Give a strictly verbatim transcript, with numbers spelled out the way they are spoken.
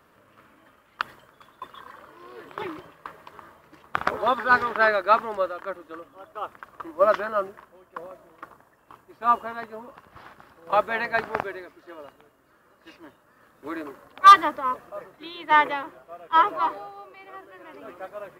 वापस आकर उठाएगा घाबरो मत कटो चलो बोला देना हिसाब करना क्यों आप बैठेगा वो बैठेगा पीछे वाला किसमें घोड़े में आ जाओ तो आप प्लीज आ जाओ आप मेरे हस्बैंड बैठेंगे